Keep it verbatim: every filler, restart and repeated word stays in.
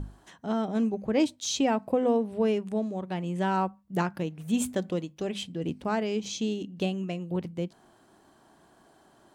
în București și acolo voi vom organiza, dacă există doritori și doritoare, și gangbang-uri de